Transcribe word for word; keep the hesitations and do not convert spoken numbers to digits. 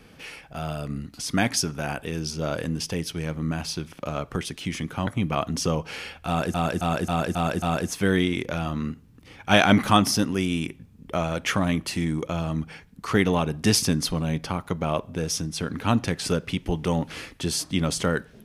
Um, smacks of that is uh, in the States we have a massive uh, persecution talking about, and so uh, it, uh, uh, uh, uh, uh, it's very. Um, I, I'm constantly uh, trying to. Um, create a lot of distance when I talk about this in certain contexts so that people don't just, you know, start